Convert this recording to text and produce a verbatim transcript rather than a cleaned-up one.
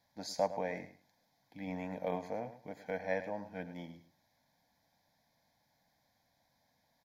the subway, leaning over with her head on her knee.